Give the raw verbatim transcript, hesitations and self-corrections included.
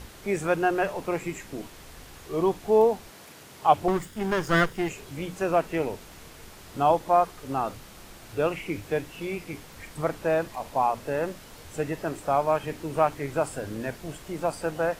zvedneme o trošičku ruku a pouštíme zátěž více za tělo. Naopak na delších terčích, čtvrtém a pátém, se dětem stává, že tu zátěž zase nepustí za sebe